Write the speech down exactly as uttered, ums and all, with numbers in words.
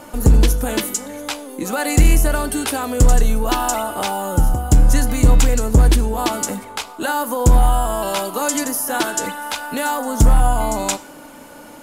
I'm thinking it's painful. He's what he is, so don't you tell me what he was. Just be open with what you want. Eh. Love or war, go you decide. Eh. Knew I was wrong.